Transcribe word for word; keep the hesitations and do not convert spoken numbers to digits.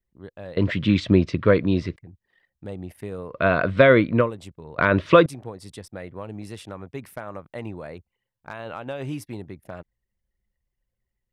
uh, introduced me to great music and made me feel uh, very knowledgeable. And Floating Points has just made one, a musician I'm a big fan of anyway, and I know he's been a big fan.